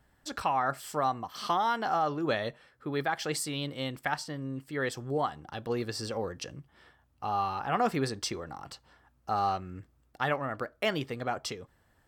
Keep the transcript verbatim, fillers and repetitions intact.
a car from Han uh, Lue, who we've actually seen in Fast and Furious one, I believe is his origin. Uh, I don't know if he was in two or not. Um, I don't remember anything about two.